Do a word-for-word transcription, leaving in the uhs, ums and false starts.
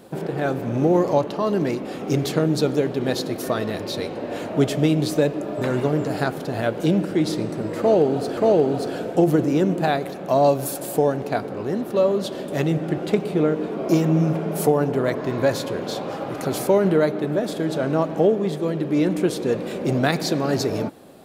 have to have more autonomy in terms of their domestic financing, which means that they're going to have to have increasing controls, controls over the impact of foreign capital inflows, and in particular in foreign direct investors. Because foreign direct investors are not always going to be interested in maximizing impact.